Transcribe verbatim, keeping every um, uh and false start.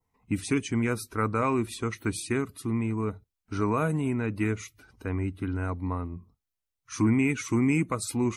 И все, чем я страдал, и все, что сердцу мило, желаний и надежд, томительный обман. Шуми, шуми, послушай,